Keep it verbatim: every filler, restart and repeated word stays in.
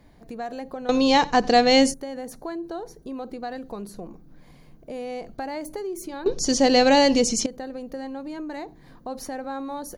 Activar la economía a través de descuentos y motivar el consumo. Eh, para esta edición se celebra del diecisiete al veinte de noviembre. Observamos